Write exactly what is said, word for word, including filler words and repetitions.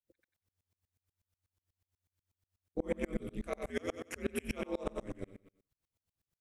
oynuyordu. DiCaprio küre tüccarı olarak oynuyordu.